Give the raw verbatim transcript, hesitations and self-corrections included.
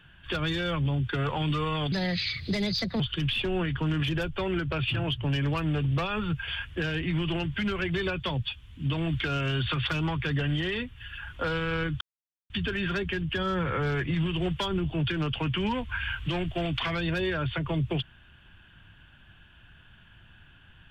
donc euh, en dehors de, de notre circonscription et qu'on est obligé d'attendre le patient parce qu'on est loin de notre base, euh, ils voudront plus nous régler l'attente. Donc euh, ça serait un manque à gagner. Euh, hospitaliserait quelqu'un, euh, ils voudront pas nous compter notre retour. Donc on travaillerait à cinquante pour cent.